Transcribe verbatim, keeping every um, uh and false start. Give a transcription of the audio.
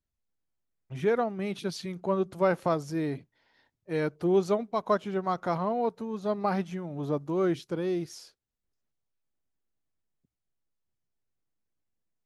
Geralmente, assim, quando tu vai fazer, é, tu usa um pacote de macarrão ou tu usa mais de um? Usa dois, três?